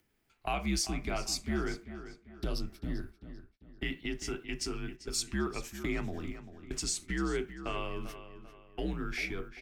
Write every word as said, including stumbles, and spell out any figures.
Obviously, God's spirit doesn't fear. It, it's a it's a, a spirit of family. It's a spirit of ownership